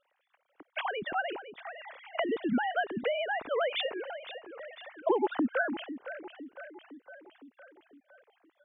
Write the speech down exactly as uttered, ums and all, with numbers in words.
twenty twenty, and this is my eleventh day in isolation.